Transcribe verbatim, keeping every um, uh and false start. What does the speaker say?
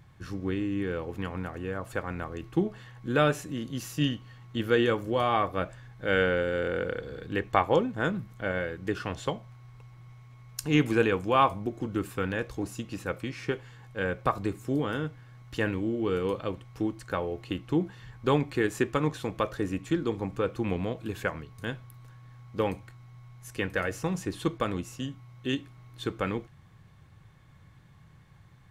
jouer, euh, revenir en arrière, faire un arrêt, tout. Là, ici, il va y avoir euh, les paroles hein, euh, des chansons. Et vous allez avoir beaucoup de fenêtres aussi qui s'affichent euh, par défaut, hein, piano, euh, output, karaoké et tout. Donc, euh, ces panneaux qui ne sont pas très utiles, donc on peut à tout moment les fermer. Hein. Donc, ce qui est intéressant, c'est ce panneau ici et ce panneau.